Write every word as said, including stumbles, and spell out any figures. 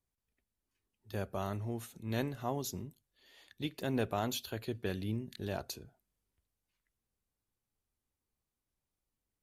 Der Bahnhof Nennhausen liegt an der Bahnstrecke Berlin–Lehrte.